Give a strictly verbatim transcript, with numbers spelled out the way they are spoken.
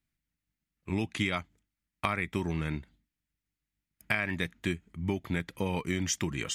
Lukija Ari Turunen. Äänitetty BookNet Oy:n studiosta.